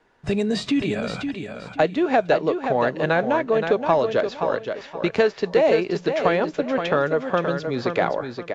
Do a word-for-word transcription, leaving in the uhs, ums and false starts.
Thing in the studio. In the studio. I do have that look, Corin, and I'm not going to apologize for it, because today is the triumphant return of Herman's Music Hour.